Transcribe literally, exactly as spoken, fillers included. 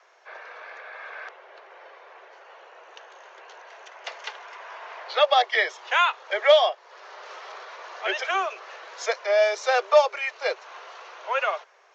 Tja Bankis! Tja! Är det bra? Ja, det är tungt! Sebbe har brytet. Oj då.